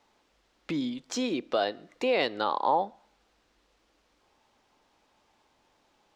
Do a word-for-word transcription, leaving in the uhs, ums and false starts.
笔记本电脑